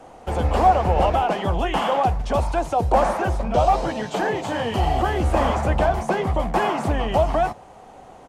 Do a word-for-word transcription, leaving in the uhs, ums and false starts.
It's incredible. I'm out of your league. You want justice? I'll bust this nut up in your G G. Crazy, sick M C from D C. One breath.